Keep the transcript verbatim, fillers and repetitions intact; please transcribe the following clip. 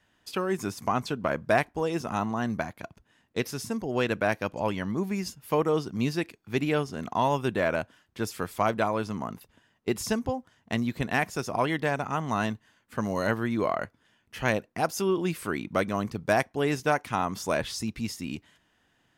Stories is sponsored by Backblaze Online Backup. It's a simple way to back up all your movies, photos, music, videos, and all of the data just for five dollars a month. It's simple, and you can access all your data online from wherever you are. Try it absolutely free by going to backblaze dot com slash C P C.